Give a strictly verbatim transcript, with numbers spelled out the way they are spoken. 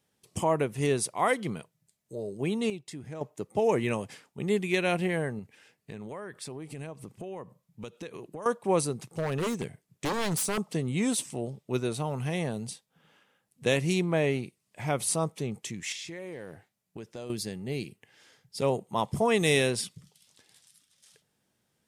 part of his argument. Well, we need to help the poor. You know, we need to get out here and, and work so we can help the poor. But the, work wasn't the point either. Doing something useful with his own hands that he may have something to share with those in need. So my point is,